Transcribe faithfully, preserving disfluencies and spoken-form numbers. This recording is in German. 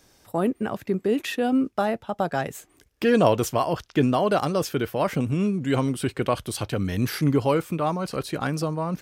Freunden auf dem Bildschirm bei Papageis. Genau, das war auch genau der Anlass für die Forschenden. Die haben sich gedacht, das hat ja Menschen geholfen damals, als sie einsam waren.